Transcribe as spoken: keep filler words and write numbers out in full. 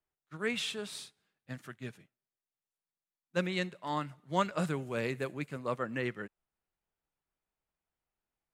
gracious and forgiving. Let me end on one other way that we can love our neighbor.